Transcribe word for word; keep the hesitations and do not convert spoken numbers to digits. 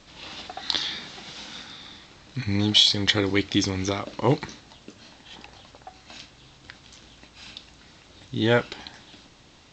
And I'm just going to try to wake these ones up. Oh. Yep.